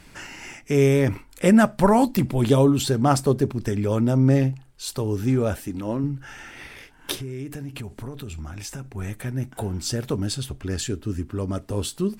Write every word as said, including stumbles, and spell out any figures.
Ε, ένα πρότυπο για όλους εμάς τότε που τελειώναμε στο Οδείο Αθηνών, και ήταν και ο πρώτος μάλιστα που έκανε κοντσέρτο μέσα στο πλαίσιο του διπλώματός του,